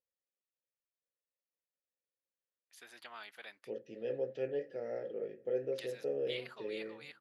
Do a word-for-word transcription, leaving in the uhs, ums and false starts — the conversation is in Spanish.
Este se llama diferente. Por ti me monto en el carro y prendo Y ese es ciento viejo, viejo, veinte. viejo.